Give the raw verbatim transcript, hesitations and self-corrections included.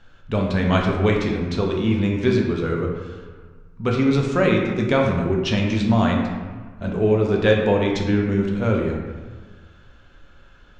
Dante might have waited until the evening visit was over, but he was afraid that the governor would change his mind and order the dead body to be removed earlier.